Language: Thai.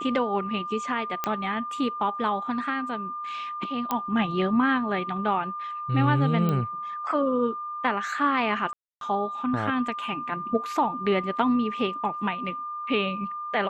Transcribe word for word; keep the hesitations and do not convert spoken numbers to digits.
ที่โดนเพลงที่ใช่แต่ตอนเนี้ทีป๊อปเราค่อนข้างจะเพลงออกใหม่เยอะมากเลยน้องดอนอืไม่ว่าจะเป็นมคือแต่ละค่ายอะค่ะเขาค่อนข้างครับจะแข่งกันทุกสองเดือนจะต้องมีเพลงออกใหม่หนึ่งเพลงแต่ละ